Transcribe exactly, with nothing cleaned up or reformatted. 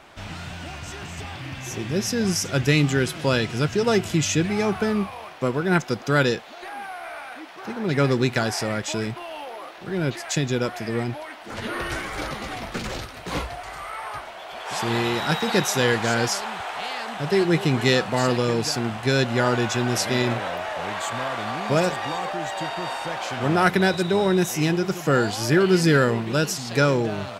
See, this is a dangerous play because I feel like he should be open, but we're going to have to thread it. I think I'm going to go the weak I S O, actually. We're going to change it up to the run. See, I think it's there, guys. I think we can get Barlow some good yardage in this game. But we're knocking at the door, and it's the end of the first. Zero to zero. Let's go.